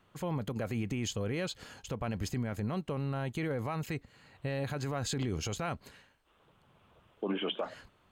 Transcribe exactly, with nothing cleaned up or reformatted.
με τον καθηγητή Ιστορίας στο Πανεπιστήμιο Αθηνών, τον κύριο Ευάνθη ε, Χατζηβασιλείου. Σωστά? Πολύ σωστά.